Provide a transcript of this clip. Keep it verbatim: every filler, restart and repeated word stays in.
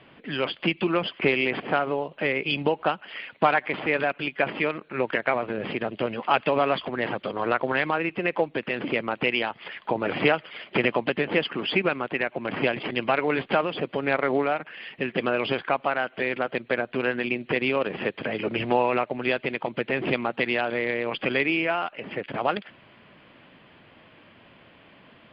los títulos que el Estado eh, invoca para que sea de aplicación lo que acabas de decir, Antonio, a todas las comunidades autónomas. La Comunidad de Madrid tiene competencia en materia comercial, tiene competencia exclusiva en materia comercial y, sin embargo, el Estado se pone a regular el tema de los escaparates, la temperatura en el interior, etcétera. Y lo mismo la comunidad tiene competencia en materia de hostelería, etcétera, ¿vale?